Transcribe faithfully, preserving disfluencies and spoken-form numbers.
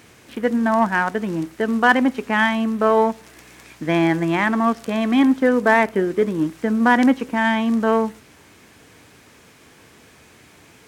She didn't know how to ink them body Michikimbo. Then the animals came in two by two to ink them body Michikimbo.